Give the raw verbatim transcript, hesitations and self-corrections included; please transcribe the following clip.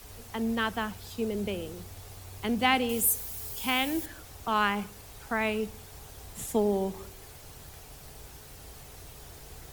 another human being. And that is, can I pray for